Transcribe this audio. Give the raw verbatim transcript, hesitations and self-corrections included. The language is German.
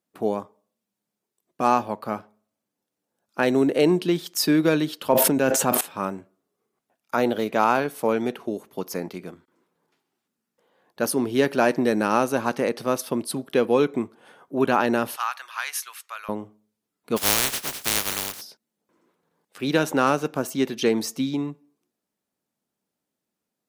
Por, Barhocker, ein unendlich zögerlich tropfender Zapfhahn, ein Regal voll mit Hochprozentigem. Das Umhergleiten der Nase hatte etwas vom Zug der Wolken oder einer Fahrt im Heißluftballon, geräusch und schwerelos. Friedas Nase passierte James Dean,